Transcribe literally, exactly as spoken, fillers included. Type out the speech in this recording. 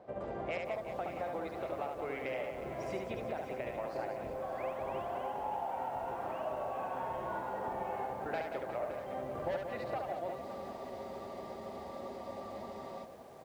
একক সংখ্যাগৰিষ্ঠতা লাভ কৰিলে ছিকিম ক্ৰান্তিকাৰী মৰ্চাই। ৰাজ্যখনৰ বত্ৰিশটা সমষ্টি